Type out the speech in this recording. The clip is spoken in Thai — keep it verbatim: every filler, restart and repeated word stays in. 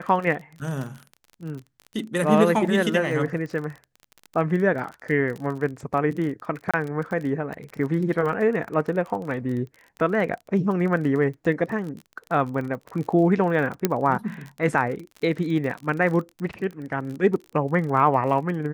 ห้องเนี่ยอ่าอืมพี่เวลาเราพี่เลือกเลยห้องคิดพี่ว่าคิดเลืยังอกไงเอครับเวอร์ชันนี้ใช่ไหมตอนพี่เลือกอ่ะคือมันเป็นสตอรี่ที่ค่อนข้างไม่ค่อยดีเท่าไหร่คือพี่คิดประมาณเออเนี่ยเราจะเลือกห้องไหนดีตอนแรกอ่ะเอ้ยห้องนี้มันดีเว้ยจนกระทั่งเออเหมือนแบบคุณครูที่โรงเรียนอ่ะพี่บอกว่าไอ้สาย เอ พี อี เนี่ยมันได้วุฒิวิทย์คณิตเหมือนกันเอ้ยแบบเราแม่งว้าวว่ะเราไม่